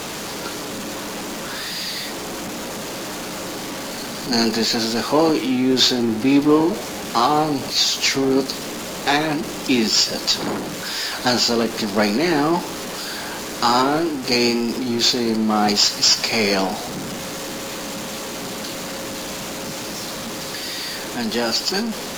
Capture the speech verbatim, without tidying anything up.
And this is the hole using bevel and strut and inset. I'm selecting right now and again using my scale adjusting